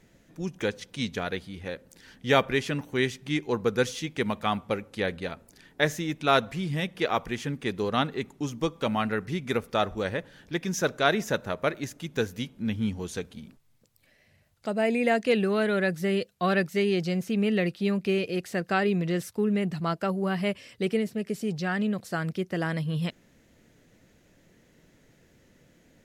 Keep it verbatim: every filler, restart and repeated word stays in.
पूछगछ की जा रही है। यह ऑपरेशन ख्वेशगी और बदरशी के मकाम पर किया गया। ऐसी इतलात भी हैं कि ऑपरेशन के दौरान एक उज़्बक कमांडर भी गिरफ्तार हुआ है, लेकिन सरकारी सतह पर इसकी तस्दीक नहीं हो सकी। कबायली इलाके लोअर और अगज़ई और अगज़ई एजेंसी में लड़कियों के एक सरकारी मिडिल स्कूल में धमाका हुआ है, लेकिन इसमें किसी जानी नुकसान की इत्तला नहीं है।